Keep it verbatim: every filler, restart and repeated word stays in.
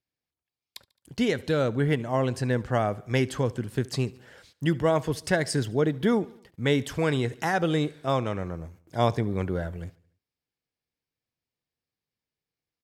D F Dub, we're hitting Arlington Improv, May twelfth through the fifteenth. New Braunfels, Texas, what it do? May twentieth. Abilene, oh, no, no, no, no. I don't think we're going to do Abilene.